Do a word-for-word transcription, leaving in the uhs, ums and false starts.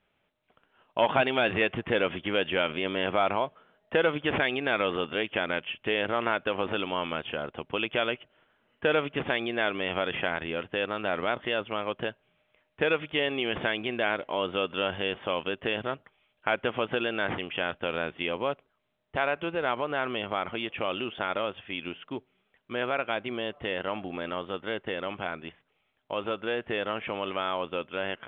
آخرین وضعیت ترافیکی و جوی محورها: ترافیک سنگین در آزادراه کرج تهران حد فاصل محمدشهر تا پل کلک، ترافیک سنگین در محور شهریار تهران در برخی از مقاطع، ترافیک نیمه سنگین در آزادراه ساوه تهران حد فاصل نسیم شهر تا رضی‌آباد، تردد روان در محورهای چالوس، هراز، فیروزکو، محور قدیم تهران، بومن، آزادراه تهران پردیس، آزادراه تهران شمال و آزادراه